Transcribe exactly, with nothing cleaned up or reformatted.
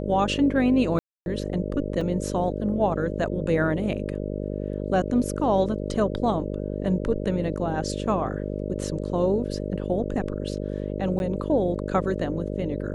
Wash and drain the oysters and put them in salt and water that will bear an egg. Let them scald until plump and put them in a glass jar with some cloves and whole peppers, and when cold, cover them with vinegar.